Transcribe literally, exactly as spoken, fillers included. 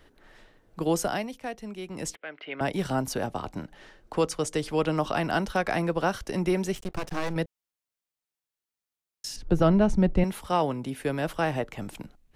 Große Einigkeit hingegen ist beim Thema Iran zu erwarten. Kurzfristig wurde noch ein Antrag eingebracht, in dem sich die Partei mit besonders mit den Frauen, die für mehr Freiheit kämpfen.